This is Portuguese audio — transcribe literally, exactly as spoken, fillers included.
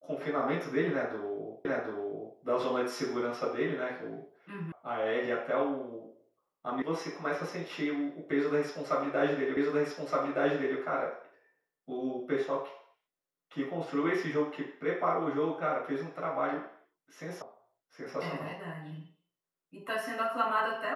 confinamento dele, né, do, né, do, da zona de segurança dele, né, que o, uhum. a Ellie até o... A mim você começa a sentir o, o peso da responsabilidade dele, o peso da responsabilidade dele, cara, o pessoal que, que construiu esse jogo, que preparou o jogo, cara, fez um trabalho sensacional. sensacional. É verdade. E tá sendo aclamado até